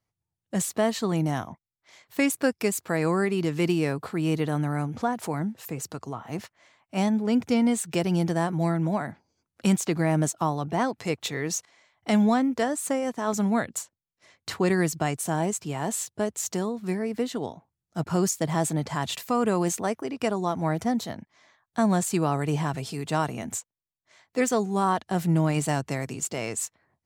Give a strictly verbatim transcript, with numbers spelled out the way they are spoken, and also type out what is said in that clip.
Especially now. Facebook gives priority to video created on their own platform, Facebook Live, and LinkedIn is getting into that more and more. Instagram is all about pictures, and one does say a thousand words. Twitter is bite-sized, yes, but still very visual. A post that has an attached photo is likely to get a lot more attention, unless you already have a huge audience. There's a lot of noise out there these days.